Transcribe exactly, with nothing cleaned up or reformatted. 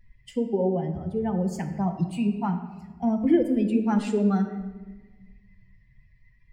出国玩哦，就让我想到一句话，呃，不是有这么一句话说吗？